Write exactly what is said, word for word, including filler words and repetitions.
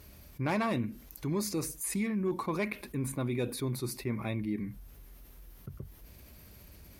Nein, nein, du musst das Ziel nur korrekt ins Navigationssystem eingeben.